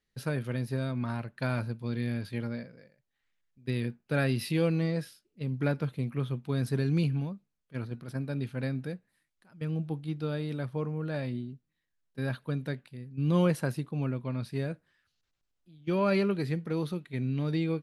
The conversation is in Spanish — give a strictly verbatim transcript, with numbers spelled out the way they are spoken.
esa diferencia marcada, se podría decir, de, de- de tradiciones en platos que incluso pueden ser el mismo, pero se presentan diferente, cambian un poquito ahí la fórmula y te das cuenta que no es así como lo conocías. Y yo hay algo que siempre uso que no digo